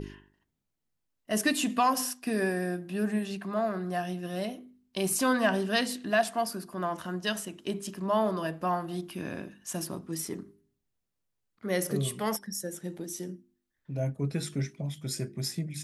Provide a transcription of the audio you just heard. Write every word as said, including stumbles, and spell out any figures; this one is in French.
Est-ce que tu penses que biologiquement on y arriverait? Et si on y arriverait, je- là je pense que ce qu'on est en train de dire, c'est qu'éthiquement on n'aurait pas envie que ça soit possible. Mais est-ce que tu Euh, penses que ça serait possible? D'un côté, ce que je pense que c'est possible,